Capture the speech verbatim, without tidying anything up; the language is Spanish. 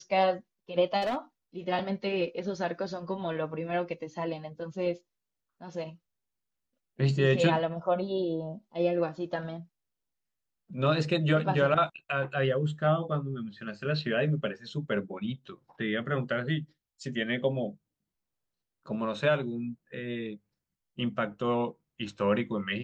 Querétaro, literalmente esos arcos son como lo primero que te salen, entonces, no sé, Este, de hecho, dije, a lo mejor y hay algo así también. no, es que yo, ¿Qué yo pasó? la, la- había buscado cuando me mencionaste la ciudad y me parece súper bonito. Te iba a preguntar si, si tiene como, como no sé, algún eh, impacto histórico en México